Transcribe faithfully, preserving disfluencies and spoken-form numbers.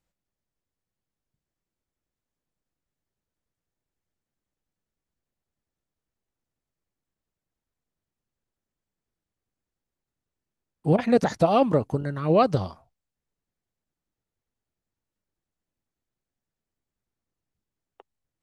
واحنا تحت امرك كنا نعوضها.